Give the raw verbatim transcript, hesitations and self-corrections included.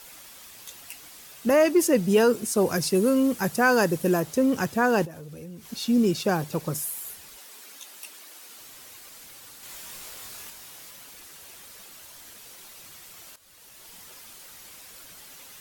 Ɗaya bisa biyar sau ashirin a tara da talatin a tara da arba'in shi ne sha takwas.